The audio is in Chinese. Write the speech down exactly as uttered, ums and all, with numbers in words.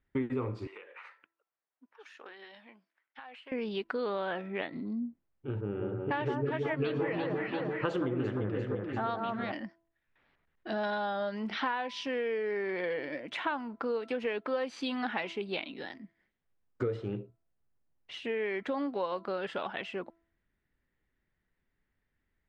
属于一种职业。不属于，他是一个人。嗯哼，他是他是名人，他是名人，名人，名人。哦，名人。嗯，他是唱歌，就是歌星还是演员？歌星。是中国歌手还是？